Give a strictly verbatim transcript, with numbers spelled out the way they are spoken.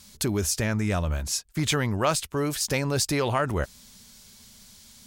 to withstand the elements. Featuring rust-proof stainless steel hardware.